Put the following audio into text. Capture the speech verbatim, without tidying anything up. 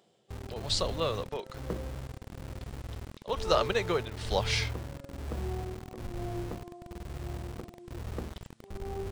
What, what's that up there, that book? I looked at that a minute ago, it didn't flash.